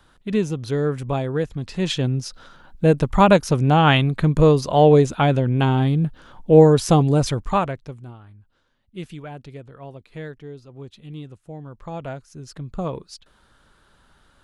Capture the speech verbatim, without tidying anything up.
It is observed by arithmeticians that the products of nine compose always either nine or some lesser product of nine, if you add together all the characters of which any of the former products is composed.